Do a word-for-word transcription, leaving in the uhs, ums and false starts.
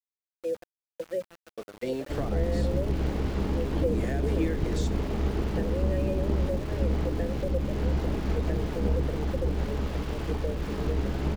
For the main prize, what we have here is